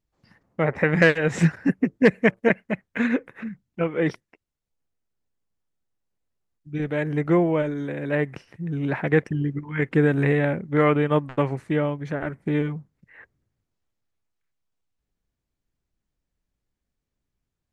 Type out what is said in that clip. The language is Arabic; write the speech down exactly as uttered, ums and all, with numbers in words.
ما تحبهاش. طب ايش بيبقى اللي جوه ال- العجل، الحاجات اللي جواه كده اللي هي بيقعدوا ينظفوا فيها ومش عارف ايه.